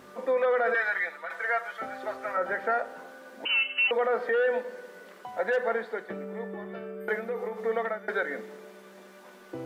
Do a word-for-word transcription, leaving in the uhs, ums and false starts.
గుంటూరులో కూడా అదే జరిగింది. మంత్రి గారు దృష్టికి తీసుకొస్తున్నాను అధ్యక్ష, కూడా సేమ్ అదే పరిస్థితి వచ్చింది. గ్రూప్ వన్ జరిగిందో గ్రూప్ టూలో కూడా అదే జరిగింది.